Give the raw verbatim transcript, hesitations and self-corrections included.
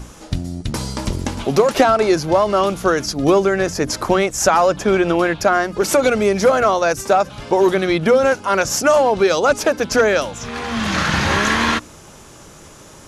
Well, Door County is well known for its wilderness, its quaint solitude in the wintertime. We're still going to be enjoying all that stuff, but we're going to be doing it on a snowmobile. Let's hit the trails.